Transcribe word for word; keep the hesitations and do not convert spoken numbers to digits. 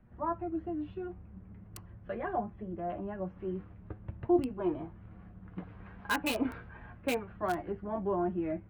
Rock, paper, scissors, shoe. So y'all gonna see that, and y'all gonna see who be winning. I can't, can't front. It's one boy on here.